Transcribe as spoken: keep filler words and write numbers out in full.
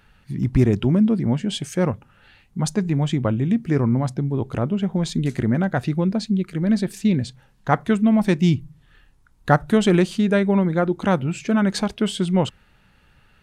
Υπηρετούμε το δημόσιο συμφέρον. Είμαστε δημόσιοι υπαλλήλοι, πληρωνόμαστε από το κράτος, έχουμε συγκεκριμένα καθήκοντα, συγκεκριμένες ευθύνες. Κάποιος νομοθετεί. Κάποιος ελέγχει τα οικονομικά του κράτους και είναι ανεξάρτητος θεσμός.